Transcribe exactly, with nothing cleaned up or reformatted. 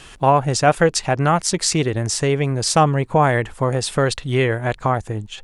All his efforts had not succeeded in saving the sum required for his first year at Carthage.